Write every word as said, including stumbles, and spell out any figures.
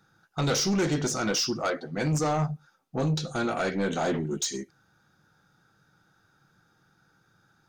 An der Schule gibt es eine schuleigene Mensa und eine eigene Leihbibliothek.